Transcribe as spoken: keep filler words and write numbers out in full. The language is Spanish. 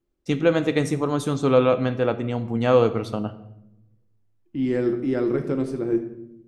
Simplemente que esa información solamente la tenía un puñado de personas. Y, el, y al resto no se las di.